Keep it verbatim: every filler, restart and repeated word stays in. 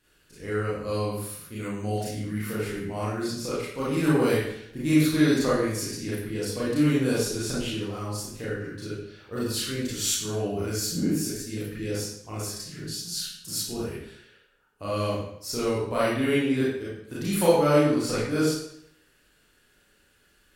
era of, you know, multi-refresh rate monitors and such. But either way, the game's clearly targeting sixty F P S. By doing this, it essentially allows the character to, or the screen to scroll at a smooth sixty F P S on a sixty hertz display. Uh, so by doing it, the default value looks like this.